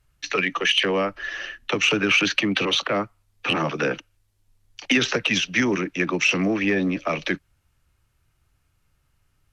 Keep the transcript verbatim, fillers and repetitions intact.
historii Kościoła, to przede wszystkim troska o prawdę. Jest taki zbiór jego przemówień, artykułów,